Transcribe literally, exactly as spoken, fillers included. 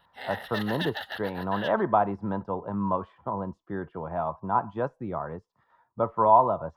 a tremendous strain on everybody's mental, emotional, and spiritual health, not just the artist, but for all of us.